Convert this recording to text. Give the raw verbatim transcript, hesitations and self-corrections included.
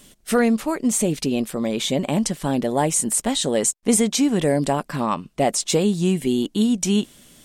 For important safety information and to find a licensed specialist, visit Juvederm dot com. That's J U V E D